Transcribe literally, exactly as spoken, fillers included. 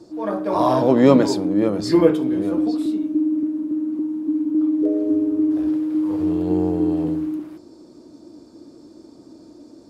아, 그거 위험했습니다. 위험했어요. 위험할 정도였어요. 혹시